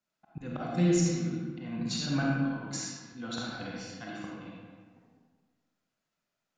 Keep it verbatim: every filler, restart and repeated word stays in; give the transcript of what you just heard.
The Buckeye School en Sherman Oaks, Los Ángeles, California.